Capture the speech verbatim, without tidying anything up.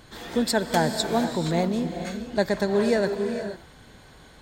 concertats o en conveni, la categoria de